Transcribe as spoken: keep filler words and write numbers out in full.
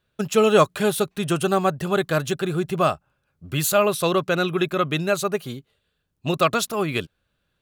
ଅଞ୍ଚଳରେ ଅକ୍ଷୟ ଶକ୍ତି ଯୋଜନା ମାଧ୍ୟମରେ କାର୍ଯ୍ୟକାରୀ ହୋଇଥିବା ବିଶାଳ ସୌର ପ୍ୟାନେଲଗୁଡ଼ିକର ବିନ୍ୟାସ ଦେଖି ମୁଁ ତଟସ୍ଥ ହୋଇଗଲି।